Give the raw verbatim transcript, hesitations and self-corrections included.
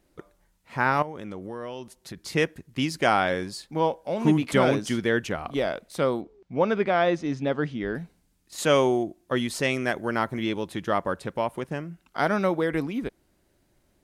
how in the world to tip these guys well, only who because, don't do their job. Yeah, so one of the guys is never here. So are you saying that we're not going to be able to drop our tip-off with him? I don't know where to leave it.